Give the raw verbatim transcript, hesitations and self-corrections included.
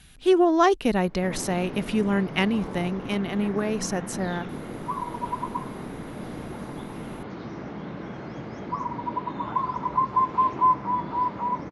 "He will like it, I dare say, if you learn anything in any way," said Sarah.